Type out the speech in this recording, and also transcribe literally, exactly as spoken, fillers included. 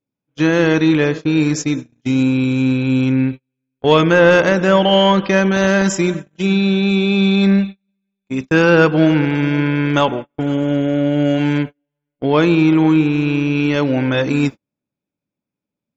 الفجار لفي سجين وما أدراك ما سجين كتاب مرقوم ويل يومئذ